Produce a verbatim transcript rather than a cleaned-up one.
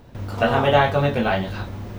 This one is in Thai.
แต่ถ้าไม่ได้ก็ไม่เป็นไรนะครับ